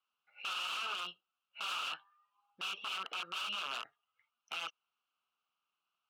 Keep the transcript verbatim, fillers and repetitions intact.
Fieri, Ha, made him irregular, as